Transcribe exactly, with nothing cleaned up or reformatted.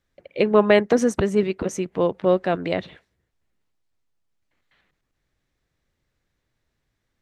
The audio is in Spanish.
En momentos específicos sí puedo, puedo cambiar.